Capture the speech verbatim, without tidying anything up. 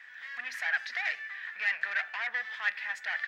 when you sign up today. Again, go to audible podcast dot